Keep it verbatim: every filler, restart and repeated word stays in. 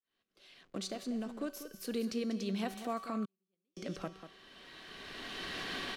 Und Steffen, noch kurz zu den Themen, die im Heft vorkommen, im Podcast.